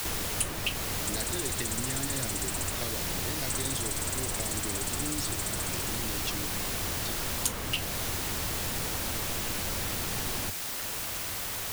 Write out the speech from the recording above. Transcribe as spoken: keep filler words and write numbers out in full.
natereka emyanya yange mukaba naye nagenza okutuuka ng'otunze nekimu